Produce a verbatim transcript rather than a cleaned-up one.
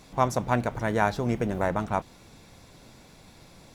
ความสัมพันธ์กับภรรยาช่วงนี้เป็นอย่างไรบ้างครับ